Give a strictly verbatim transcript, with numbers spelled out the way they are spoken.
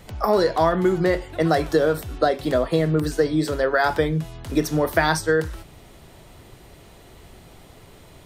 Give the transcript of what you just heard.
all the arm movement and like the like you know hand movements they use when they're rapping. It gets more faster.